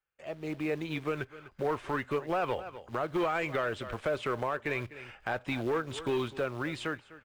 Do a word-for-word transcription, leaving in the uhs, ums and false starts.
at maybe an even more frequent level. Raghu Iyengar is a professor of marketing at the Wharton School who's done research